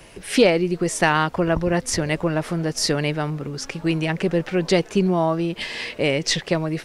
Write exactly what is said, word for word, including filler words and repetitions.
Fieri di questa collaborazione con la Fondazione Ivan Bruschi, quindi anche per progetti nuovi eh, cerchiamo di